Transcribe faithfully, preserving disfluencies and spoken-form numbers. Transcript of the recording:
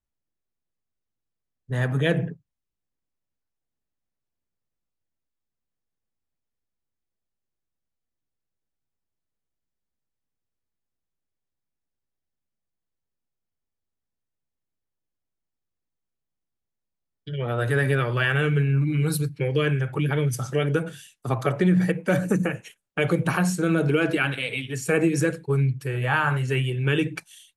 ده بجد. ده كده كده والله، يعني انا من مناسبه موضوع ان كل حاجه مسخرك ده فكرتني في حته. انا كنت حاسس ان انا دلوقتي يعني السنه دي بالذات كنت يعني زي الملك.